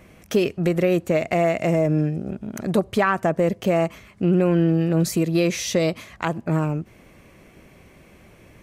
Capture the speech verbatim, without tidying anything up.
che vedrete è ehm, doppiata perché non, non si riesce a, a